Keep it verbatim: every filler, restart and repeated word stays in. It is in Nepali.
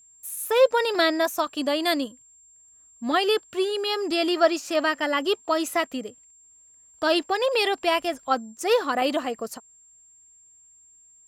साँच्चै पनि मान्न सकिँदैन नि! मैले प्रिमियम डेलिभरी सेवाका लागि पैसा तिरेँ, तैपनि मेरो प्याकेज अझै हराइरहेको छ!